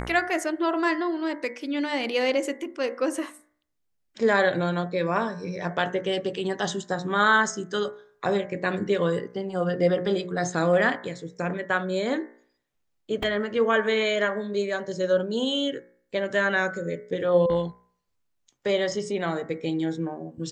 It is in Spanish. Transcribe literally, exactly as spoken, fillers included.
Creo que eso es normal, ¿no? Uno de pequeño no debería ver ese tipo de cosas. Claro, no, no, que va. eh, aparte que de pequeño te asustas más y todo. A ver, que también te digo, he tenido de ver películas ahora y asustarme también y tenerme que igual ver algún vídeo antes de dormir que no tenga nada que ver, pero, pero sí, sí, no, de pequeños no, no